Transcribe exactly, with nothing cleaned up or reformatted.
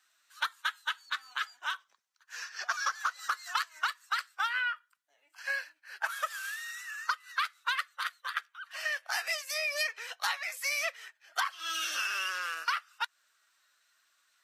Let me see it. Let me see it.